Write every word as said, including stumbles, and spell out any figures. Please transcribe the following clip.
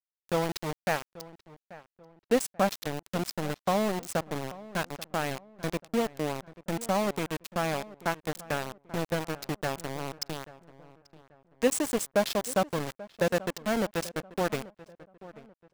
go into effect. This question comes from the following supplement, Patent Trial and Appeal Board, Consolidated Trial Practice Guide, November two thousand nineteen. This is a special supplement that at the time of this recording